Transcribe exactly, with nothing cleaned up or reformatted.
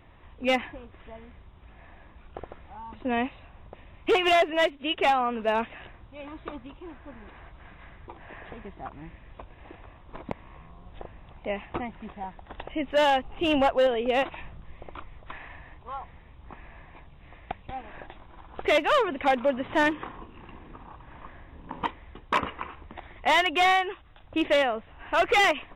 Yeah. Um, it's nice. It even has a nice decal on the back. Yeah, you'll see a decal. Check this out, man. Yeah. Nice decal. It's a uh, Team Wet Willie, yeah. Well, try this. Okay, go over the cardboard this time. And again, he fails. Okay.